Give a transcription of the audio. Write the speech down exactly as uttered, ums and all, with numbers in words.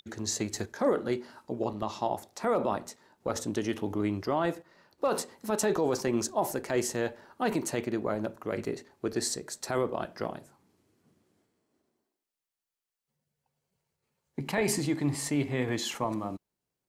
You can see to currently a one and a half terabyte Western Digital Green drive, but if I take all the things off the case here, I can take it away and upgrade it with the six terabyte drive. The case, as you can see here, is from um,